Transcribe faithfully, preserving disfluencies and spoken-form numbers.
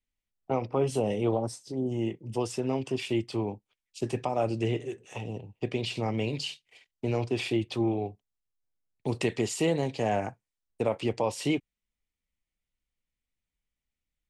Não, pois é, eu acho que você não ter feito você ter parado de re eh, repentinamente e não ter feito o T P C, né, que é a terapia pós-ci